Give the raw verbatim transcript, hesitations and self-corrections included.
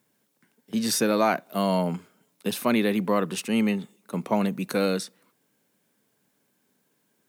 He just said a lot. Um, it's funny that he brought up the streaming component because